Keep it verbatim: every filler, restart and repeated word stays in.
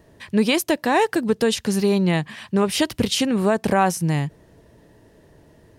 Но есть такая как бы точка зрения, но вообще-то причины бывают разные.